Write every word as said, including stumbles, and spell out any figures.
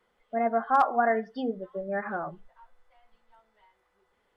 whenever hot water is used within your home.